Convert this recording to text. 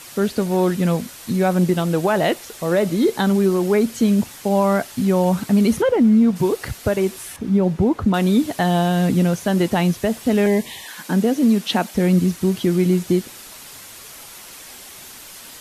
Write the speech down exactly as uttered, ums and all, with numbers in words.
First of all, you know, you haven't been on the wallet already, and we were waiting for your, I mean, it's not a new book, but it's your book, Money, uh, you know, Sunday Times bestseller. And there's a new chapter in this book. You released it